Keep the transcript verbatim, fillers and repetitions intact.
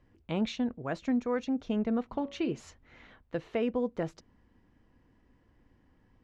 ancient Western Georgian kingdom of Colchis, the fabled destination